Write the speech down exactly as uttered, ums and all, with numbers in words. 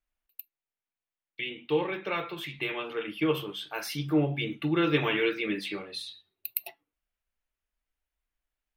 Pintó retratos y temas religiosos, así como pinturas de mayores dimensiones.